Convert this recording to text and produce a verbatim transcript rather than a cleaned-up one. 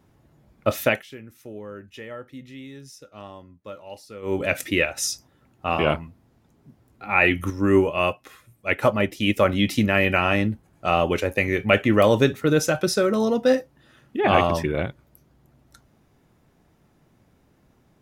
affection for J R P Gs, um, but also F P S. Um, yeah. I grew up, I cut my teeth on U T ninety-nine, uh, which I think it might be relevant for this episode a little bit. Yeah, um, I can see that.